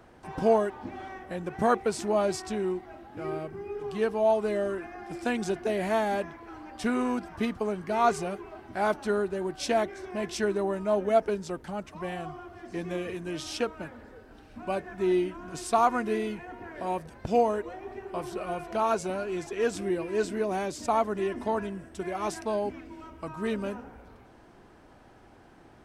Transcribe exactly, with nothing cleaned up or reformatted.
port, and the purpose was to uh, give all their the things that they had to the people in Gaza after they were checked, make sure there were no weapons or contraband in the in the shipment. But the, the sovereignty of the port of, of Gaza is Israel. Israel has sovereignty according to the Oslo Agreement.